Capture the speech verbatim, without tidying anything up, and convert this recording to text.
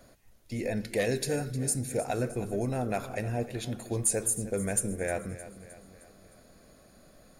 Die Entgelte müssen für alle Bewohner nach einheitlichen Grundsätzen bemessen werden.